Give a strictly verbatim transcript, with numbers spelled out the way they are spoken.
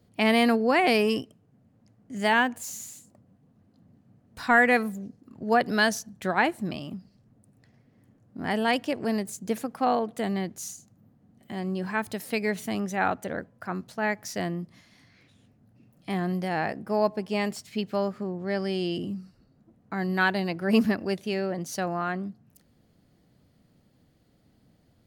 And in a way, that's part of what must drive me. I like it when it's difficult and it's and you have to figure things out that are complex and and uh, go up against people who really are not in agreement with you and so on.